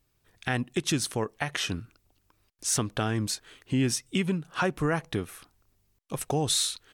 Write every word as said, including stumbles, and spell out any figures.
and itches for action. Sometimes he is even hyperactive. Of course,